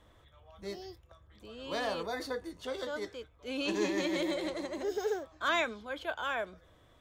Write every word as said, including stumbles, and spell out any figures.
Teeth. Teeth. Where? Where's your teeth? Show your Show teeth. teeth. Arm. Where's your arm?